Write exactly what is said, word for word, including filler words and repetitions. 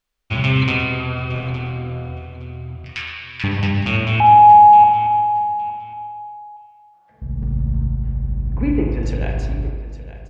Greetings, Internet.